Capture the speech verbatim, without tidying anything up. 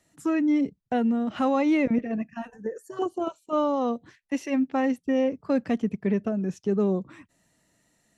普通にあの「How are you？」みたいな感じでそうそうそう。で、心配して声かけてくれたんですけど